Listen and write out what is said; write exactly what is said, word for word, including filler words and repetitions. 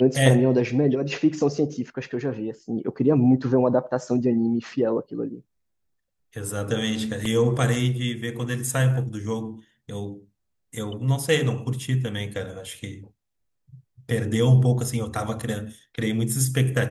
Antes, é. pra mim, é uma das melhores ficções científicas que eu já vi, assim. Eu queria muito ver uma adaptação de anime fiel àquilo ali. Exatamente, cara. E eu parei de ver quando ele sai um pouco do jogo. Eu, eu não sei, não curti também, cara. Acho que perdeu um pouco, assim. Eu tava criando, criei muitas expectativas